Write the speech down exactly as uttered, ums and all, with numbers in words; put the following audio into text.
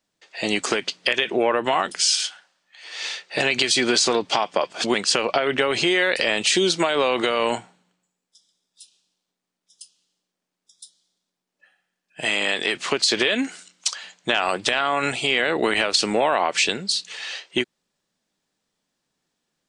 and you click Edit Watermarks, and it gives you this little pop-up. So I would go here and choose my logo, and it puts it in. Now down here we have some more options. You